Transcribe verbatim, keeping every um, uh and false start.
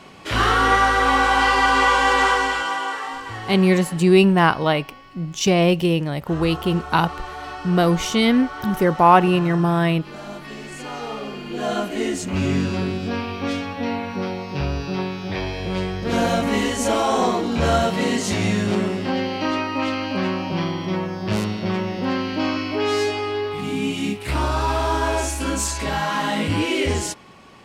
And you're just doing that like jagging, like waking up motion with your body and your mind. Love is new. Love is all, love is you. Because the sky is